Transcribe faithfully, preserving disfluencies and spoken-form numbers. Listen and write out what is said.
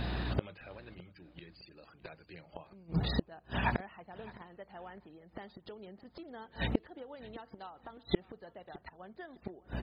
那么台湾的民主也起了很大的变化。嗯，是的。而海峡论坛在台湾解严三十周年之际呢，也特别为您邀请到当时负责代表台湾政府